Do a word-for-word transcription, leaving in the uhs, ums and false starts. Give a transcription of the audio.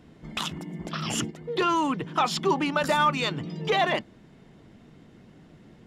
Dude, a Scooby medallion! Get it!